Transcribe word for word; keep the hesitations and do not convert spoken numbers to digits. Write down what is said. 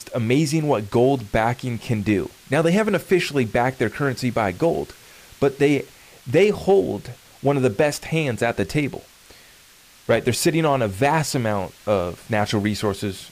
amazing what gold backing can do. Now, they haven't officially backed their currency by gold, but they they hold one of the best hands at the table, right? They're sitting on a vast amount of natural resources,